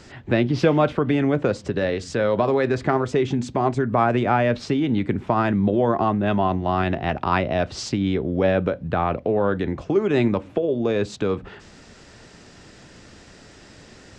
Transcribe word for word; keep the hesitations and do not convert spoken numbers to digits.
Thank you so much for being with us today. So, by the way, this conversation is sponsored by the I F C, and you can find more on them online at I F C web dot org, including the full list of